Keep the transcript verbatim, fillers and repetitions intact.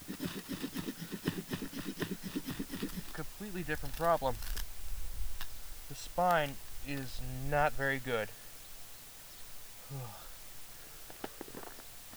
Completely different problem. The spine is not very good.